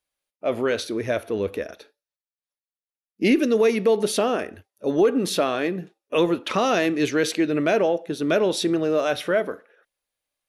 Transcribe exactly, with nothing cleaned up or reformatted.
of risk that we have to look at. Even the way you build the sign. A wooden sign over time is riskier than a metal because the metal seemingly lasts forever.